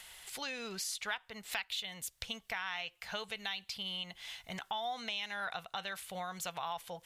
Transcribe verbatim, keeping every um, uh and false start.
flu, strep infections, pink eye, COVID nineteen, and all manner of other forms of awful